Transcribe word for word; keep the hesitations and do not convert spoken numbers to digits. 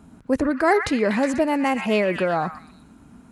With regard to your husband and that hair girl,